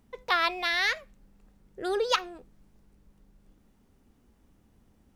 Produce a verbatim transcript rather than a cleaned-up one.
การนะรู้หรือยัง